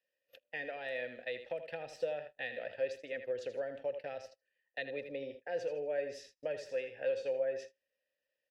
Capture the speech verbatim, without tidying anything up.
And I am a podcaster, and I host the Emperors of Rome podcast. And with me, as always, mostly as always,